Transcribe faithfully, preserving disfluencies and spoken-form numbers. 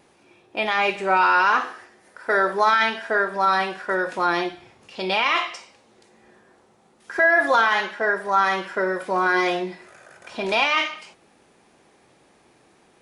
and I draw curve line, curve line, curve line, connect, curve line, curve line, curve line, connect,